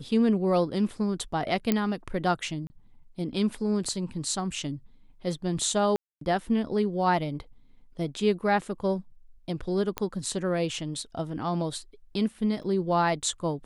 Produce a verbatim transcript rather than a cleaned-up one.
human world influenced by economic production and influencing consumption has been so definitely widened that geographical and political considerations of an almost infinitely wide scope